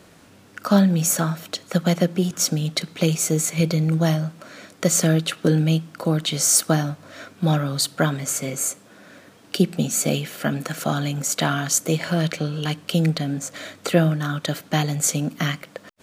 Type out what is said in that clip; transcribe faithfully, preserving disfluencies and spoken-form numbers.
Call me soft, the weather beats me to places hidden well. The search will make gorgeous swell morrow's promises. Keep me safe from the falling stars, they hurtle like kingdoms thrown out of balancing act.